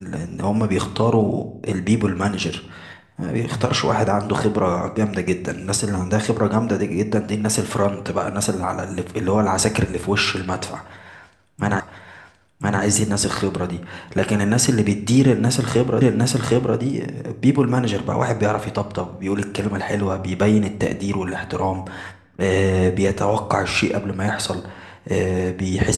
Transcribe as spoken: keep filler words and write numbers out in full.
ان هم بيختاروا البيبول مانجر، ما بيختارش واحد عنده خبرة جامدة جدا. الناس اللي عندها خبرة جامدة دي جدا دي الناس الفرونت بقى، الناس اللي على اللي, اللي هو العساكر اللي في وش المدفع. ما انا ما انا عايزين الناس الخبرة دي. لكن الناس اللي بتدير الناس الخبرة دي الناس الخبرة دي بيبول مانجر بقى، واحد بيعرف يطبطب، بيقول الكلمة الحلوة، بيبين التقدير والاحترام، آه، بيتوقع الشيء قبل ما يحصل، آه، بيحس